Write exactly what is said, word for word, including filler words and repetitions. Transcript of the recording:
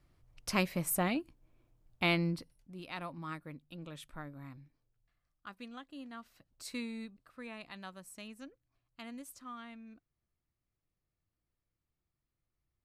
TAFE-S-A and the Adult Migrant English Program. I've been lucky enough to create another season, and in this time